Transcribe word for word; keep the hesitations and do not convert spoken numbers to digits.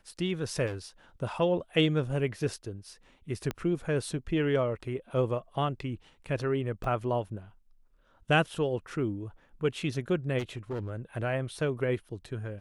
Steva says the whole aim of her existence is to prove her superiority over Auntie Katerina Pavlovna. That's all true, but she's a good-natured woman, and I am so grateful to her.